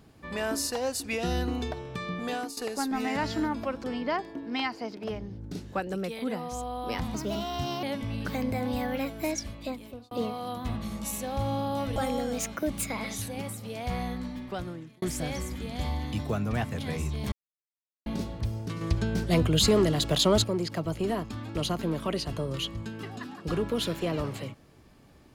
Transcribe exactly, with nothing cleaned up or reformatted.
Me haces bien, me haces Cuando bien. me das una oportunidad, me haces bien. Cuando me curas, me haces bien. Cuando me abrazas, me haces bien. Cuando me escuchas, cuando me impulsas y cuando me haces reír. La inclusión de las personas con discapacidad nos hace mejores a todos. Grupo Social once.